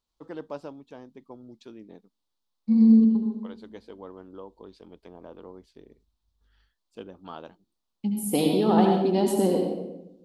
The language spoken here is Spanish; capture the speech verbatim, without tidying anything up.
Lo que le pasa a mucha gente con mucho dinero. Por eso es que se vuelven locos y se meten a la droga y se, se desmadran. ¿En serio? ¿Hay videos de